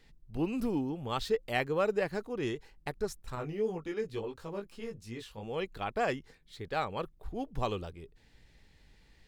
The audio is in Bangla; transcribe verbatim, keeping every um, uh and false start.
বন্ধু মাসে একবার দেখা করে একটা স্থানীয় হোটেলে জলখাবার খেয়ে যে সময় কাটাই সেটা আমার খুব ভালো লাগে।